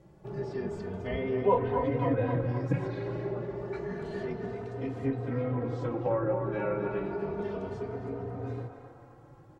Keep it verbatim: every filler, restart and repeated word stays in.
It's just very, very heavy. It, it, it, it so far over there that it